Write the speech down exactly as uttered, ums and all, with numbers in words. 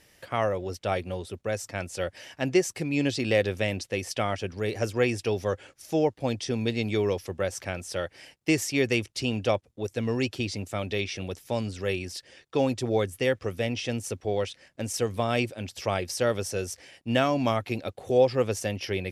Cara was diagnosed with breast cancer. And this community-led event they started ra- has raised over four point two million euro for breast cancer. This year they've teamed up with the Marie Keating Foundation with funds raised going towards their prevention, support and Survive and Thrive services, now marking a quarter of a century in